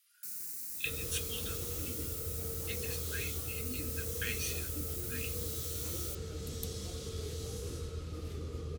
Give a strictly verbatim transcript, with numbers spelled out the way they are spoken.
In its model, it is laid in the Bayesian plane.